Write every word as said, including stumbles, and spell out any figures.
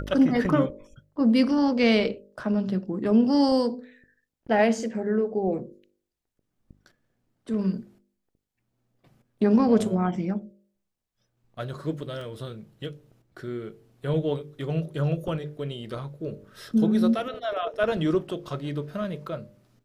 딱히 근데 큰 그, 요, 그 미국에 가면 되고 영국 날씨 별로고 좀 영국을 어, 좋아하세요? 아니요, 그것보다는 우선 여- 그 영어권, 영- 영어권이기도 하고 거기서 음, 다른 나라, 다른 유럽 쪽 가기도 편하니까